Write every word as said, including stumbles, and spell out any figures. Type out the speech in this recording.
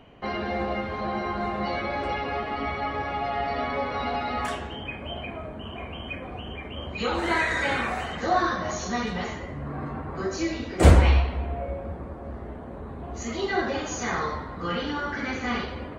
よんばんせんドアが閉まります。ご注意ください。次の電車をご利用ください。